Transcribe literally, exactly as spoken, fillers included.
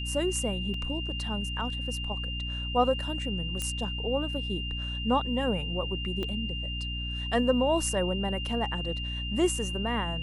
So saying, he pulled the tongues out of his pocket, while the countryman was stuck all of a heap, not knowing what would be the end of it. And the more so when Menechella added, "This is the man."